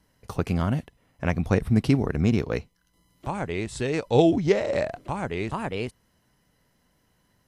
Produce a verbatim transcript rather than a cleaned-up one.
clicking on it, and I can play it from the keyboard immediately. Party, say, oh yeah! Party, party.